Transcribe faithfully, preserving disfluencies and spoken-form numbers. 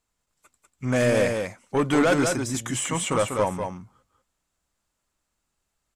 Mais, au-delà de cette discussion sur la forme,